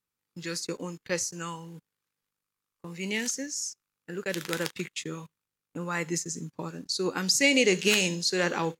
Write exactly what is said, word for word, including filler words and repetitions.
just your own personal conveniences, and look at the broader picture and why this is important. So I'm saying it again so that our